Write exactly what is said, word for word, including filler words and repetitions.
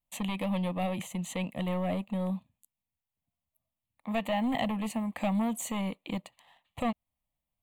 så ligger hun jo bare i sin seng og laver ikke noget. Hvordan er du ligesom kommet til et punkt,